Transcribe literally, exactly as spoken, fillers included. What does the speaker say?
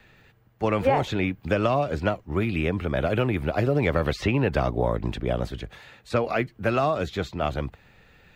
But unfortunately, yeah. the law is not really implemented. I don't even. I don't think I've ever seen a dog warden, to be honest with you. So I, the law is just not. Im-